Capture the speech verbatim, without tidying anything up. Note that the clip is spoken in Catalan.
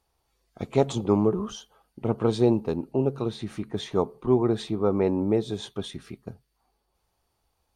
Aquests números representen una classificació progressivament més específica.